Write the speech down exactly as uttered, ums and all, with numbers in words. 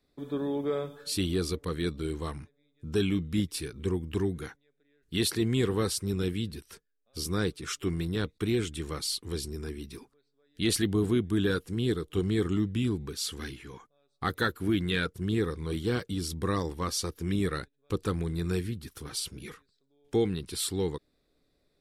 друга. Сие заповедую вам, да любите друг друга. Если мир вас ненавидит, знайте, что меня прежде вас возненавидел. Если бы вы были от мира, то мир любил бы свое. А как вы не от мира, но я избрал вас от мира, потому ненавидит вас мир. Помните слово,